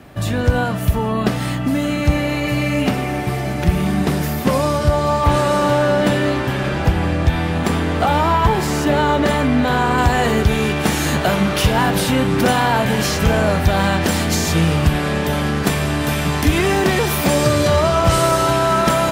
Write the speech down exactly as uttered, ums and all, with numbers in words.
Your love for me. Captured by this love I see.